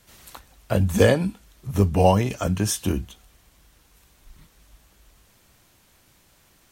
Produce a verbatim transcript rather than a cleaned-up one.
And then the boy understood.